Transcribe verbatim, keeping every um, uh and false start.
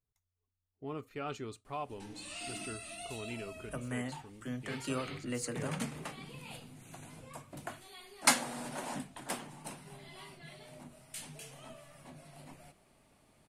One of Piaggio's problems, Mister Colaninno could अब मैं printer की ओर ले चलता हूँ।